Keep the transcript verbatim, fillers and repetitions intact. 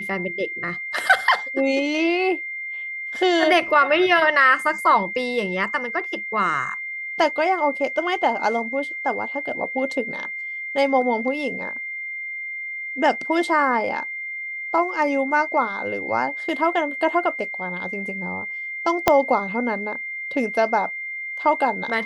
แฟนเป็นเด็กนะอุ้ยคือแต่เด็กกว่าไม่เยอะนะสักสองปีอย่างเงี้ยแต่มันก็เด็กกว่าแต่ก็ยังโอเคต้องไม่แต่อารมณ์ผู้แต่ว่าถ้าเกิดว่าพูดถึงนะในมุมมองผู้หญิงอะแบบผู้ชายอะต้องอายุมากกว่าหรือว่าคือเท่ากันก็เท่ากับเด็กกว่านะจริงๆแล้วอะต้องโตกว่าเท่านั้นอะถึงจะแบบเท่ากันอะหมาย